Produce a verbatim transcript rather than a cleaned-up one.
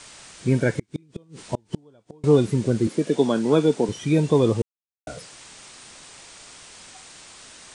mientras que Clinton obtuvo el apoyo del cincuenta y siete coma nueve por ciento de los